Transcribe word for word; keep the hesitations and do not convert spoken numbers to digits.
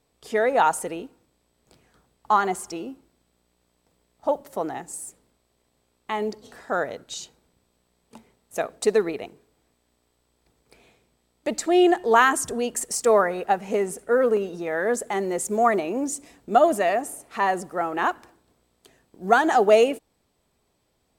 curiosity, honesty, hopefulness, and courage. So, to the reading. Between last week's story of his early years and this morning's, Moses has grown up, run away